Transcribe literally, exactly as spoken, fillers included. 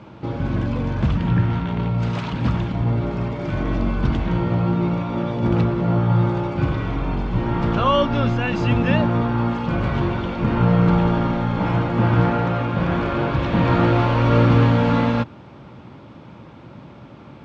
Ne oldun sen şimdi?